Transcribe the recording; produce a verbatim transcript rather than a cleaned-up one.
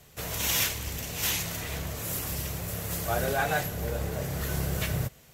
Rồi đưa anh ơi.